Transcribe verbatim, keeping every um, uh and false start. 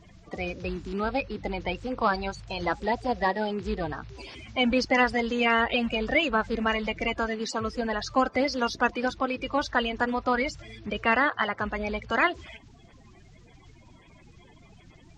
entre veintinueve y treinta y cinco años en la playa d'Aro en Girona. En vísperas del día en que el rey va a firmar el decreto de disolución de las Cortes, los partidos políticos calientan motores de cara a la campaña electoral.